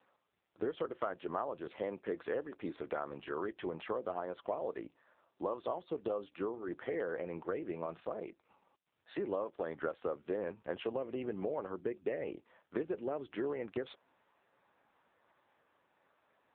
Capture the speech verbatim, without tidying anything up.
Their certified gemologist handpicks every piece of diamond jewelry to ensure the highest quality. Loves also does jewelry repair and engraving on site. She loved playing dress up then, and she'll love it even more on her big day. Visit Love's Jewelry and Gifts.